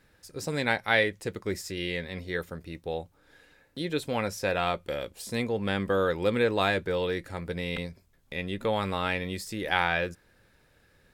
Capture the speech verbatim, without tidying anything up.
Something I, I typically see and, and hear from people. You just want to set up a single member, limited liability company, and you go online and you see ads.